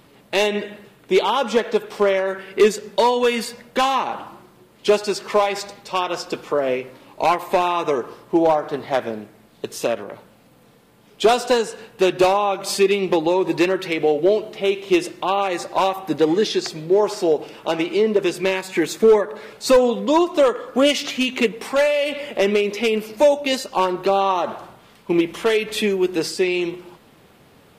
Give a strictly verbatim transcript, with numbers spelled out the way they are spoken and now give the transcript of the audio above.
And the object of prayer is always God, just as Christ taught us to pray, "Our Father who art in heaven," et cetera. Just as the dog sitting below the dinner table won't take his eyes off the delicious morsel on the end of his master's fork, so Luther wished he could pray and maintain focus on God, whom he prayed to with the same